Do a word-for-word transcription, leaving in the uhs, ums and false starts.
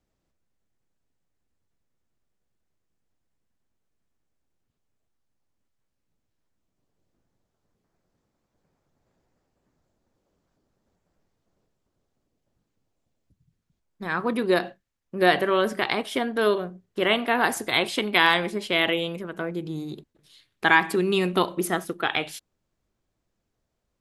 Nah, aku juga nggak terlalu suka action tuh. Kirain kakak suka action kan, bisa sharing, siapa tahu jadi teracuni untuk bisa suka action.